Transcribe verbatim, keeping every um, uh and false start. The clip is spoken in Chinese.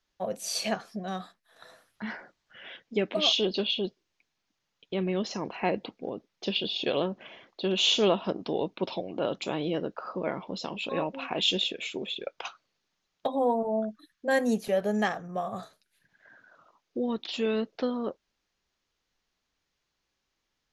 好强啊！也不哦，是，就是也没有想太多，就是学了，就是试了很多不同的专业的课，然后想说，要不还是学数学吧。哦，那你觉得难吗？我觉得